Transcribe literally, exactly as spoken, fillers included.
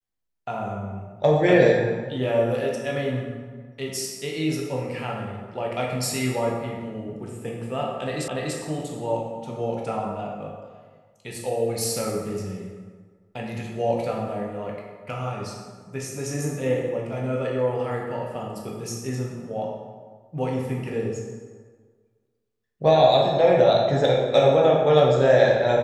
Um, Oh, really? yeah, it's, I mean, it's, it is uncanny. Like, I can see why people would think that. And it is, and it is cool to walk, to walk down there, but it's always so busy. And you just walk down there and you're like, guys, this, this isn't it. Like, I know that you're all Harry Potter fans, but this isn't what, what you think it is. Wow, I didn't know that because uh, uh, when I when I was there, um,